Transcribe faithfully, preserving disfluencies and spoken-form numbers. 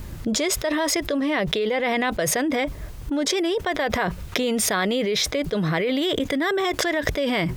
जिस तरह से तुम्हें अकेला रहना पसंद है, मुझे नहीं पता था कि इंसानी रिश्ते तुम्हारे लिए इतना महत्व रखते हैं।